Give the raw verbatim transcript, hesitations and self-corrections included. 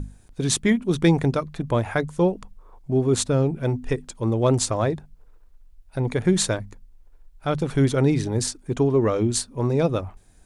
The dispute was being conducted by Hagthorpe, Wolverstone and Pitt on the one side, and Cahusac, out of whose uneasiness it all arose, on the other.